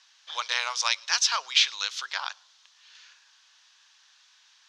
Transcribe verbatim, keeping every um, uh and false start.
one day and I was like, that's how we should live for God.